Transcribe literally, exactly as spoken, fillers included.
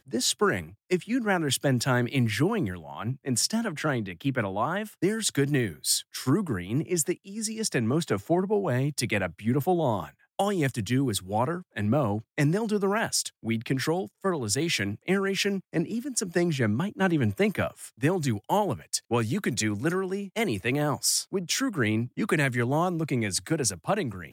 This spring, if you'd rather spend time enjoying your lawn instead of trying to keep it alive, there's good news. TruGreen is the easiest and most affordable way to get a beautiful lawn. All you have to do is water and mow, and they'll do the rest. Weed control, fertilization, aeration, and even some things you might not even think of. They'll do all of it, while you can do literally anything else. With TruGreen, you can have your lawn looking as good as a putting green